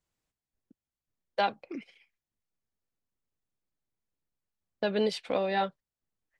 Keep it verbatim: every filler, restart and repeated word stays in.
Da, da bin ich Pro, ja.